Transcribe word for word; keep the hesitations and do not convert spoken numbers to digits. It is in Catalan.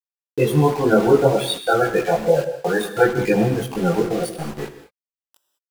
És molt conegut a les ciutats de Cap Verd, però és pràcticament desconegut a l'estranger.